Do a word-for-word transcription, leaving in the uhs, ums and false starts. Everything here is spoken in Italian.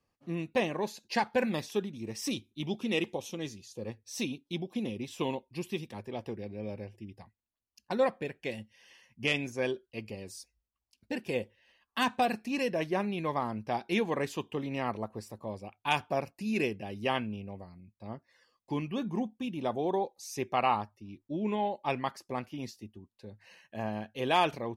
Penrose ci ha permesso di dire sì, i buchi neri possono esistere, sì, i buchi neri sono giustificati dalla teoria della relatività. Allora perché Genzel e Gas? Perché a partire dagli anni novanta, e io vorrei sottolinearla questa cosa, a partire dagli anni novanta, con due gruppi di lavoro separati, uno al Max Planck Institute eh, e l'altro